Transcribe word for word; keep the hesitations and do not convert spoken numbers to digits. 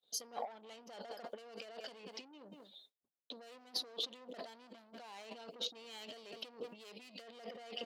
जैसे मैं ऑनलाइन ज़्यादा कपड़े वगैरह खरीदती नहीं हूँ, तो वही मैं सोच रही हूँ पता नहीं ढंग का आएगा कुछ नहीं आएगा, लेकिन ये भी डर लग रहा है कि